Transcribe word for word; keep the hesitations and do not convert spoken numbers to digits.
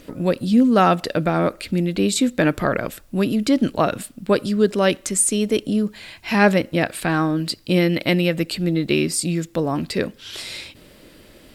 what you loved about communities you've been a part of, what you didn't love, what you would like to see that you haven't yet found in any of the communities you've belonged to.